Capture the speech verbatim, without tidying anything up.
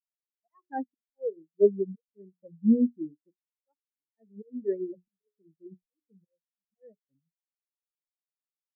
That I suppose was the difference of beauty which struck me as rendering the conditions incapable of comparison.